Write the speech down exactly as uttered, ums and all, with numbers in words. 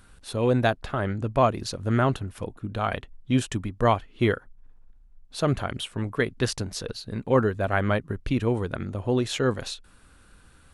So in that time the bodies of the mountain folk who died used to be brought here, sometimes from great distances, in order that I might repeat over them the holy service.